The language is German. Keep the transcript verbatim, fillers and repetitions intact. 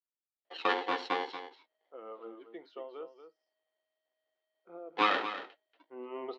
Äh, meine Lieblingsgenres? Ähm,